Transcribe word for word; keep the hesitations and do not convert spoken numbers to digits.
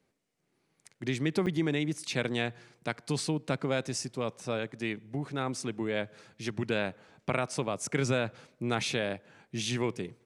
Když my to vidíme nejvíc černě, tak to jsou takové ty situace, kdy Bůh nám slibuje, že bude pracovat skrze naše životy.